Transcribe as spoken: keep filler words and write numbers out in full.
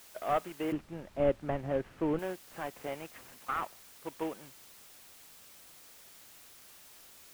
op i vælten, at man havde fundet Titanics vrag på bunden.